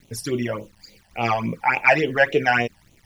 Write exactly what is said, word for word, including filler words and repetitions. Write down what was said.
the studio. Um, I, I didn't recognize